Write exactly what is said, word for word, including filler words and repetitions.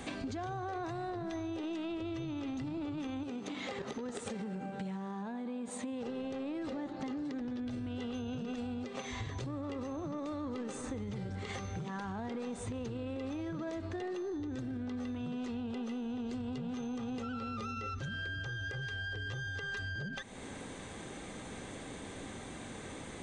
जाए उस प्यारे से वतन में, ओ उस प्यारे से वतन में।